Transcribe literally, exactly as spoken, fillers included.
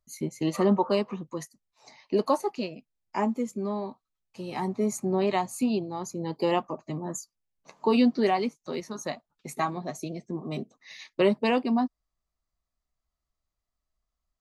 se se le sale un poco de presupuesto. La cosa que antes no que antes no era así, ¿no? Sino que ahora por temas coyunturales, todo eso, o sea, estamos así en este momento. Pero espero que más